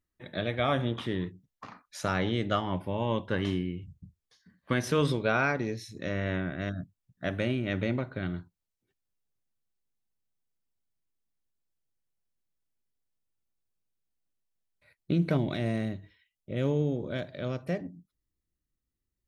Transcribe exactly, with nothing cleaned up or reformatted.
É legal a gente sair, dar uma volta e conhecer os lugares. É, é, é bem, é bem bacana. Então, é, eu, é, eu até